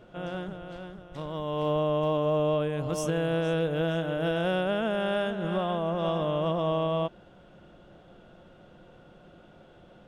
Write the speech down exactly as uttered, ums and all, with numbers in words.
وای حسین